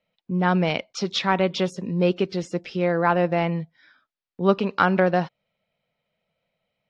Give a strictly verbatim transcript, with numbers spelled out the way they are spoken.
numb it, to try to just make it disappear rather than looking under the